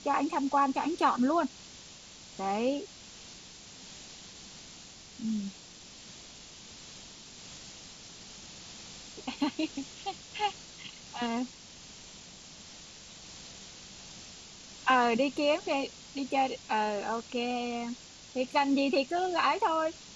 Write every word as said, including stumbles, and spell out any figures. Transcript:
cho anh tham quan, cho anh chọn luôn. Đấy. Ừ. à. Ờ đi kiếm đi, đi chơi ờ ok. Thì cần gì thì cứ gửi thôi.